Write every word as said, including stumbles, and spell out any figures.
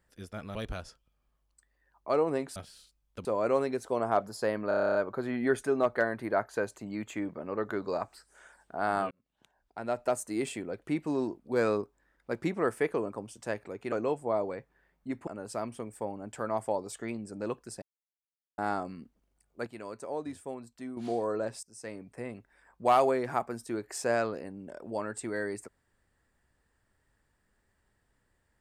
Is that not bypass? I don't think so. The... So I don't think it's going to have the same level, because you're still not guaranteed access to YouTube and other Google apps, um, and that that's the issue. Like people will, like people are fickle when it comes to tech. Like, you know, I love Huawei. You put on a Samsung phone and turn off all the screens, and they look the same. Um, like, you know, it's all these phones do more or less the same thing. Huawei happens to excel in one or two areas.